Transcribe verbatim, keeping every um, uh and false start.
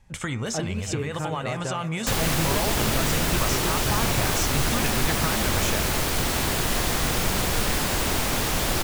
Free listening is available on Amazon Music or all of Disney Plus top podcasts included with your Prime membership.